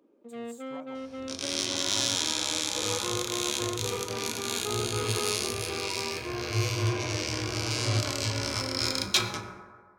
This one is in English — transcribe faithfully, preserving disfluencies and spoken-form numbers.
to struggle.